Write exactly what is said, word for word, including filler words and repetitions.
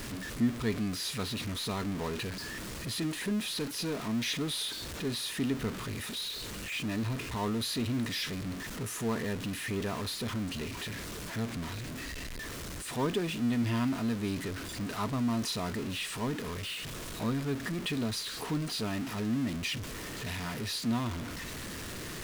Und übrigens, was ich noch sagen wollte, es sind fünf Sätze am Schluss des Philipperbriefes. Schnell hat Paulus sie hingeschrieben, bevor er die Feder aus der Hand legte. Hört mal. Freut euch in dem Herrn alle Wege, und abermals sage ich, freut euch. Eure Güte lasst kund sein allen Menschen. Der Herr ist nahe.